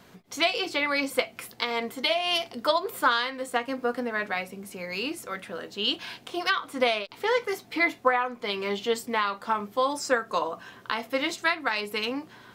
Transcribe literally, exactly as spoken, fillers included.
Today is January sixth, and today Golden Sun, the second book in the Red Rising series, or trilogy, came out today. I feel like this Pierce Brown thing has just now come full circle. I finished Red Rising.